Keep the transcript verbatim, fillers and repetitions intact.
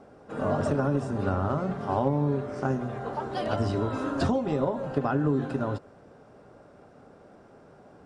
어, 생각하겠습니다. 아우, 사인 받으시고. 처음이에요? 이렇게 말로 이렇게 나오시